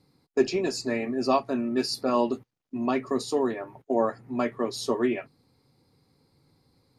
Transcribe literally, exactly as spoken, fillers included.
The genus name is often misspelled "Microsorium" or "Microsorium".